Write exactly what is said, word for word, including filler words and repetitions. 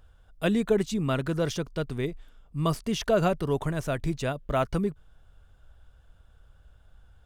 अलीकडची मार्गदर्शक तत्त्वे मस्तिष्काघात रोखण्यासाठीच्या प्राथमिक